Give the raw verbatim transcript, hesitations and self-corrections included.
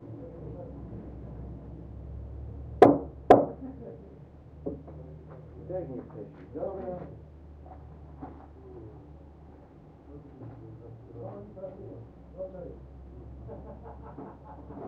Dobra.